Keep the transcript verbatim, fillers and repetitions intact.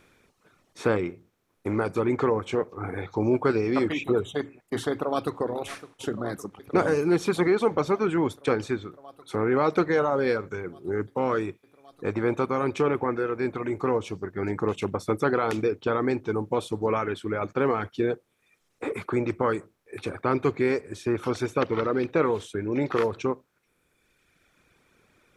sei in mezzo all'incrocio, eh, comunque devi Capito, ti uscire. sei, ti sei trovato con Rosso in mezzo No, eh, praticamente. nel senso che io sono passato giusto, cioè nel senso, sono arrivato che era verde, e poi è diventato arancione quando ero dentro l'incrocio, perché è un incrocio abbastanza grande, chiaramente non posso volare sulle altre macchine, e, e quindi poi, cioè, tanto che se fosse stato veramente rosso in un incrocio,